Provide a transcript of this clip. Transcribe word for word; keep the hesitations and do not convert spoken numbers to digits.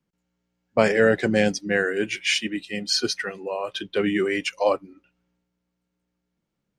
By Erica Mann's marriage, she became sister-in-law to W. H. Auden.